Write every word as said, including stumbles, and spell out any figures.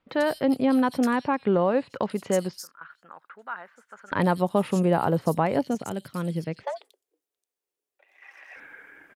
in ihrem Nationalpark läuft offiziell bis zum achten Oktober. Heißt es, dass in einer Woche schon wieder alles vorbei ist, dass alle Kraniche weg sind?